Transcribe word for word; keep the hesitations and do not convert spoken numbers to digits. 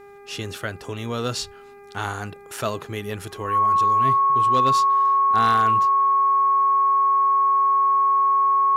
Shane's friend Tony with us, and fellow comedian Vittorio Angeloni was with us, and